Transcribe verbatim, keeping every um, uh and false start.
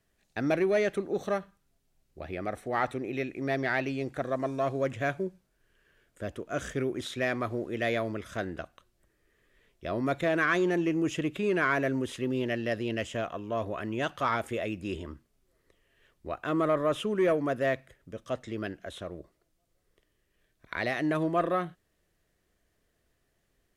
أما الرواية الأخرى وهي مرفوعة إلى الإمام علي كرم الله وجهه فتؤخر إسلامه إلى يوم الخندق، يوم كان عينا للمشركين على المسلمين الذين شاء الله أن يقع في أيديهم، وأمر الرسول يوم ذاك بقتل من أسروه، على أنه مر